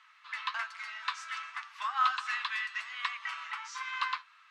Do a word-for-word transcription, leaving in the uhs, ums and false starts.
against fazer